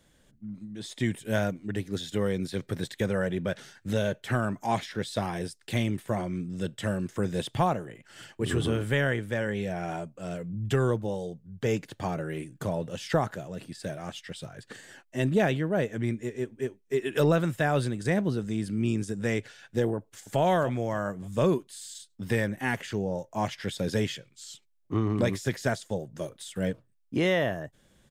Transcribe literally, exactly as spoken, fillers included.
astute, uh, ridiculous historians have put this together already, but the term ostracized came from the term for this pottery, which mm-hmm. was a very, very uh, uh, durable baked pottery called ostraka, like you said, ostracized. And yeah, you're right. I mean, it, it, it, eleven thousand examples of these means that they there were far more votes than actual ostracizations, mm-hmm. like successful votes, right? Yeah.